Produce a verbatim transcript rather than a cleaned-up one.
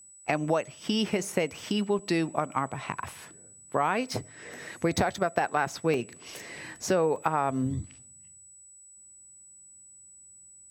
and what he has said he will do on our behalf, right? We talked about that last week. So um,